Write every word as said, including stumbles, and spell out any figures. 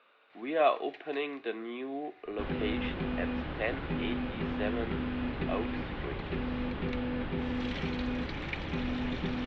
We are opening the new location at ten eighty-seven Oak Street.